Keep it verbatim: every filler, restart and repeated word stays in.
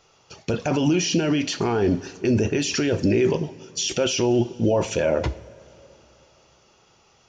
but evolutionary time in the history of naval special warfare.